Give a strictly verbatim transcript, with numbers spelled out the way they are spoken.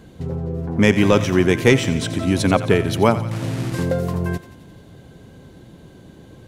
Maybe luxury vacations could use an update as well.